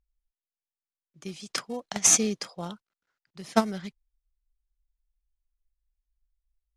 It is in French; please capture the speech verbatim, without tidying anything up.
Des vitraux assez étroits, de forme rectangulaire.